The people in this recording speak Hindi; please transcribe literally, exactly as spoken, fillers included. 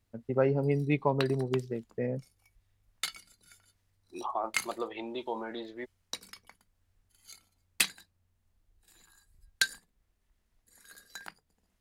कि भाई हम हिंदी कॉमेडी मूवीज देखते हैं। हाँ मतलब हिंदी कॉमेडीज भी।